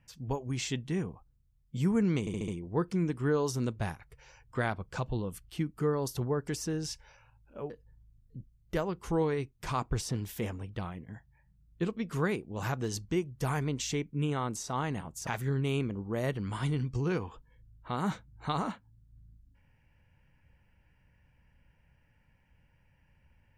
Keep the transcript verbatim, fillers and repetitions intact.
It's what we should do. You and me, working the grills in the back. Grab a couple of cute girls to workesses. Oh, Delacroix Copperson Family Diner. It'll be great. We'll have this big diamond-shaped neon sign outside. Have your name in red and mine in blue. Huh? Huh?